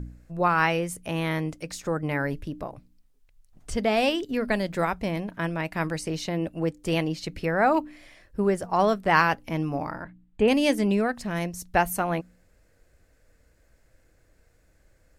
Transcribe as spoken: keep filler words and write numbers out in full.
wise, and extraordinary people. Today, you're going to drop in on my conversation with Dani Shapiro, who is all of that and more. Dani is a New York Times bestselling